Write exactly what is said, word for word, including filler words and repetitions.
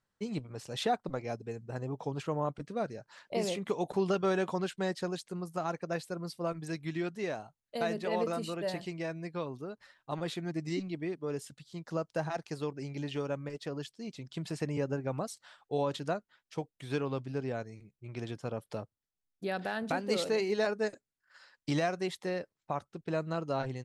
Dediğin gibi mesela şey aklıma geldi benim de, hani bu konuşma muhabbeti var ya. Biz Evet. çünkü okulda böyle konuşmaya çalıştığımızda arkadaşlarımız falan bize gülüyordu ya. Evet, Bence evet oradan doğru işte. çekingenlik oldu. Ama şimdi dediğin gibi böyle speaking club'da herkes orada İngilizce öğrenmeye çalıştığı için kimse seni yadırgamaz. O açıdan çok güzel olabilir yani İngilizce tarafta. Ya bence Ben de de işte öyle. ileride ileride işte farklı planlar dahilinde